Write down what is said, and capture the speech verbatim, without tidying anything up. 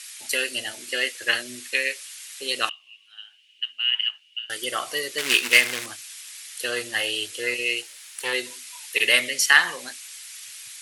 chơi ngày nào cũng chơi. Thật ra cái cái giai đoạn năm ba đại học là giai đoạn tới tới nghiện game luôn mà, chơi ngày chơi chơi từ đêm đến sáng luôn á.